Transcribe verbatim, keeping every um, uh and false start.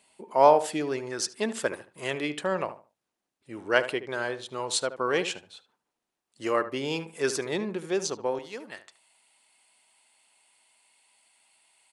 All feeling is infinite and eternal. You recognize no separations. Your being is an indivisible unit.